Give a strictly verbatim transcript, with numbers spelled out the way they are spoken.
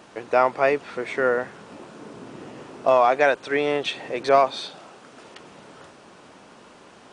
Downpipe for sure. Oh, I got a three inch exhaust.